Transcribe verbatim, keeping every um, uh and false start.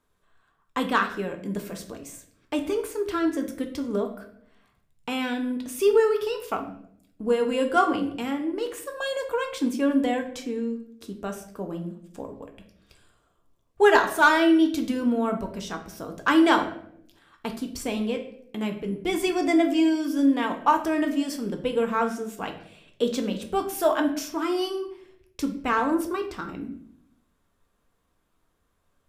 I got here in the first place. I think sometimes it's good to look and see where we came from, where we are going, and make some minor corrections here and there to keep us going forward. What else? I need to do more bookish episodes. I know. I keep saying it, and I've been busy with interviews and now author interviews from the bigger houses like H M H Books, so I'm trying to balance my time